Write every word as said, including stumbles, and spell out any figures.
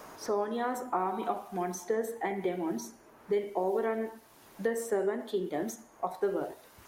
Sonya's army of monsters and demons then overrun the seven kingdoms of the world.